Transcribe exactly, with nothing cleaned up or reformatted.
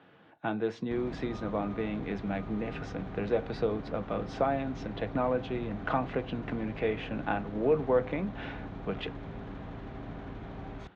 And this new season of On Being is magnificent. There's episodes about science and technology and conflict and communication and woodworking, which